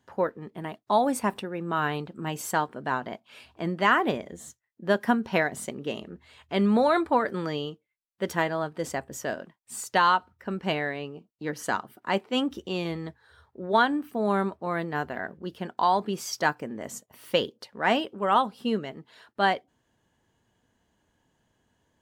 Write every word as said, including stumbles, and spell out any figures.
important, and I always have to remind myself about it, and that is the comparison game. And more importantly, the title of this episode, Stop Comparing Yourself. I think in one form or another, we can all be stuck in this fate, right? We're all human, but